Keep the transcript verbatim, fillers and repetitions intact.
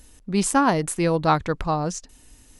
Besides, the old doctor paused.